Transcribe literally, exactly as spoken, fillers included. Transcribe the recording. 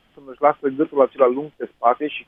să-și lasă gâtul acela lung pe spate și